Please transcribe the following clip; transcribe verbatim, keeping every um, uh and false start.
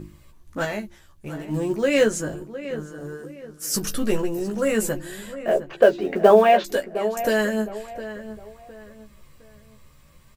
não é? Em língua inglesa, inglesa, sobretudo em língua inglesa. Uh, portanto, e que dão esta, esta